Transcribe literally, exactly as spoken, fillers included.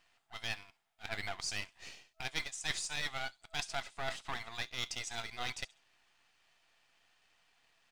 within the heavy metal scene. And I think it's safe to say that the best time for thrash was probably in the late eighties, early nineties.